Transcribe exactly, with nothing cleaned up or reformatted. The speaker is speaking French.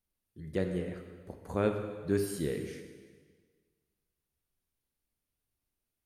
Ils gagnèrent pour preuve deux sièges.